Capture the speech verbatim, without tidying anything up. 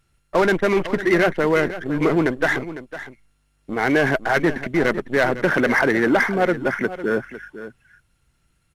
اولا ثم مشكله الإغاثة والمؤونة نتاعهم، معناها اعداد كبيره بالطبيعه دخل محل الاحمر، دخلت